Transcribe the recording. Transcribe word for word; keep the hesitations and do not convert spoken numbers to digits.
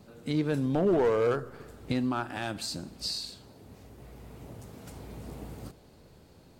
even more in my absence.